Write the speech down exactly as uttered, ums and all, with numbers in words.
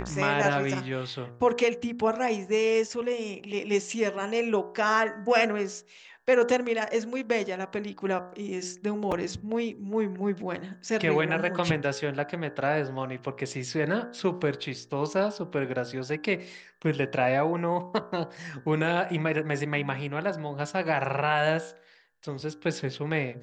Maravilloso. Porque el tipo a raíz de eso le, le, le cierran el local. Bueno, es, pero termina, es muy bella la película y es de humor, es muy, muy, muy buena. Se Qué ríe buena uno mucho. recomendación la que me traes, Moni, porque sí suena súper chistosa, súper graciosa y que pues le trae a uno una, y me, me- me imagino a las monjas agarradas, entonces pues eso me,